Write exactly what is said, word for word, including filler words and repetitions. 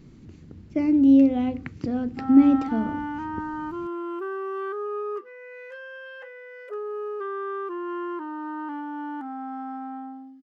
Sandy likes the tomato.